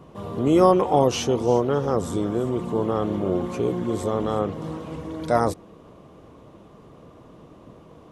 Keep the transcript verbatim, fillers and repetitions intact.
میان عاشقانه هزینه میکنن، موکب میزنن،